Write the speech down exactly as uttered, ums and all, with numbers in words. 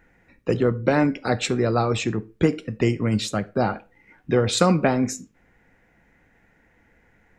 that your bank actually allows you to pick a date range like that. There are some banks